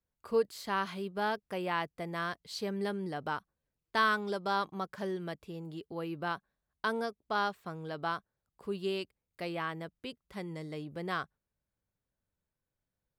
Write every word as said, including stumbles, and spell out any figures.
ꯈꯨꯠ ꯁꯥ ꯍꯩꯕ ꯀꯌꯥꯇꯅ ꯁꯦꯝꯂꯝꯂꯕ ꯇꯥꯡꯂꯕ ꯃꯈꯜ ꯃꯊꯦꯟꯒꯤ ꯑꯣꯏꯕ ꯑꯉꯛꯄ ꯐꯪꯂꯕ ꯈꯨꯌꯦꯛ ꯀꯌꯥꯅ ꯄꯤꯛ ꯊꯟꯅ ꯂꯩꯕꯅ